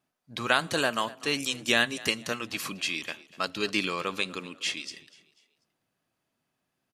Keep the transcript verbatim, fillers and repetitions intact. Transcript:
Durante la notte gli indiani tentano di fuggire, ma due di loro vengono uccisi.